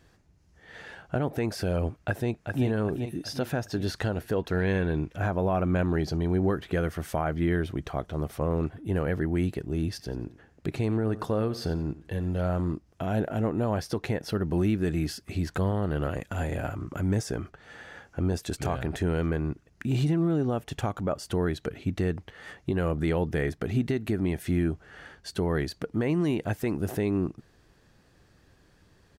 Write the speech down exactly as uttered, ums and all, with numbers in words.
I don't think so. I think, I think you know, think, stuff has to just kind of filter in, and I have a lot of memories. I mean, we worked together for five years. We talked on the phone, you know, every week at least, and became really close. And, and, um, I, I don't know. I still can't sort of believe that he's, he's gone, and I, I, um, I miss him. I miss just talking yeah. to him, and he didn't really love to talk about stories, but he did, you know, of the old days, but he did give me a few stories. But mainly, I think the thing